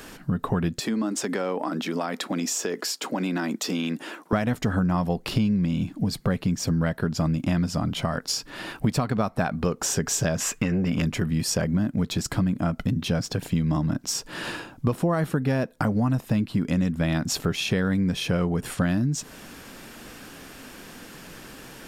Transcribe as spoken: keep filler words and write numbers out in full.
recorded two months ago on July twenty-sixth, twenty nineteen, right after her novel King Me was breaking some records on the Amazon charts. We talk about that book's success in the interview segment, which is coming up in just a few moments. Before I forget, I want to thank you in advance for sharing the show with friends